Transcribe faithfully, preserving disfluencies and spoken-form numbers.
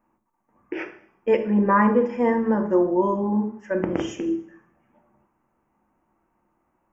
It reminded him of the wool from his sheep.